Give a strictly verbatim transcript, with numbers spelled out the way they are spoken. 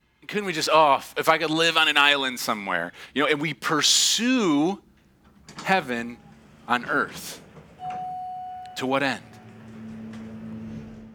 Couldn't we just, oh, if I could live on an island somewhere, you know, and we pursue heaven on earth. To what end?